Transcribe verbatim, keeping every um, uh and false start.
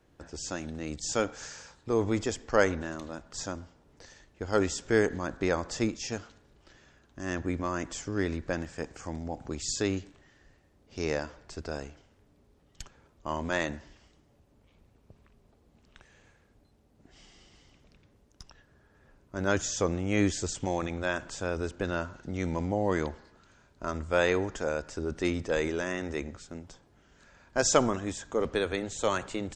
The same needs. So, Lord, we just pray now that um, your Holy Spirit might be our teacher and we might really benefit from what we see here today. Amen. I noticed on the news this morning that uh, there's been a new memorial unveiled uh, to the D-Day landings, and as someone who's got a bit of insight into